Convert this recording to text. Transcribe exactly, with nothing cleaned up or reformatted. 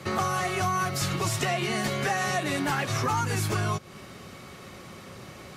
My arms will stay in bed and I promise we'll